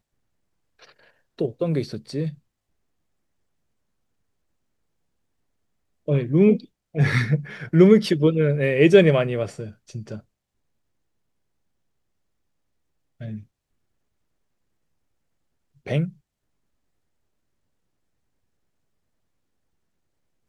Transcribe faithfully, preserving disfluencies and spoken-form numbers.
또 어떤 게 있었지? 어, 예, 룸, 룸키브는 예, 예전에 많이 봤어요. 진짜. 예. 뱅?